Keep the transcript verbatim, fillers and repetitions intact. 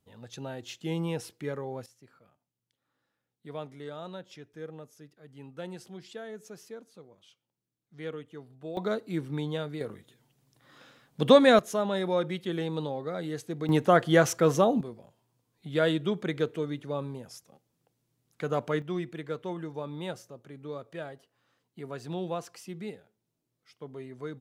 начиная чтение с первого стиха. Евангелие Иоанна четырнадцать один. «Да не смущается сердце ваше, веруйте в Бога и в Меня веруйте. В доме Отца Моего обителей много, если бы не так, я сказал бы вам, я иду приготовить вам место. Когда пойду и приготовлю вам место, приду опять и возьму вас к себе, чтобы и вы